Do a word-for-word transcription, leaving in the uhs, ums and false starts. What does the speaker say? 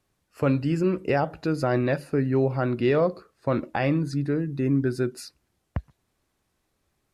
Von diesem erbte sein Neffe Johann Georg von Einsiedel den Besitz.